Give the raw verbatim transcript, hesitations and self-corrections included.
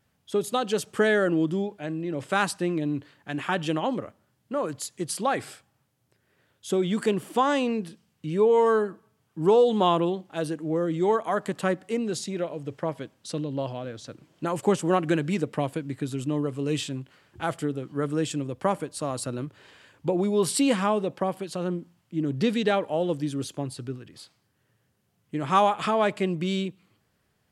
So it's not just prayer and wudu and, you know, fasting and, and hajj and umrah. No, it's it's life. So you can find your role model, as it were, your archetype in the seerah of the Prophet sallallahu alaihi wasallam. Now, of course, we're not going to be the Prophet because there's no revelation after the revelation of the Prophet sallallahu alaihi wasallam. But we will see how the Prophet sallallahu alaihi wasallam, you know, divvied out all of these responsibilities. You know, how how I can be